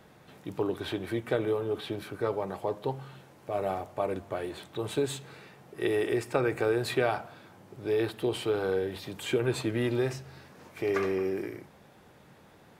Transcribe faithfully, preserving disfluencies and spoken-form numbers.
y por lo que significa León y lo que significa Guanajuato para, para el país. Entonces, eh, esta decadencia de estas eh, instituciones civiles que